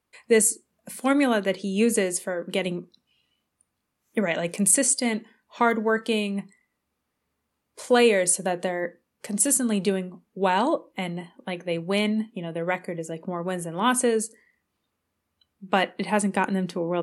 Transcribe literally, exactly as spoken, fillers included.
This formula that he uses for getting, you're right, like consistent, hardworking players so that they're consistently doing well and like they win, you know, their record is like more wins than losses, but it hasn't gotten them to a World